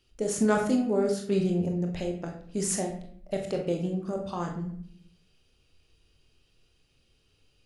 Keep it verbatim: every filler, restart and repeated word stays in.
"There's nothing worth reading in the paper," he said, after begging her pardon.